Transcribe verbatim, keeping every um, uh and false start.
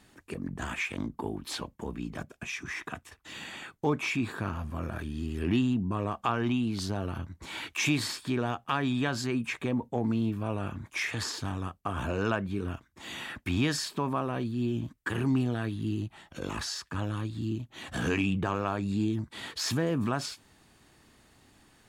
Těm Dášenkou co povídat a šuškat. Očichávala jí, líbala a lízala, čistila a jazyčkem omývala, česala a hladila. Pěstovala ji, krmila ji, laskala ji, hlídala ji, své vlastní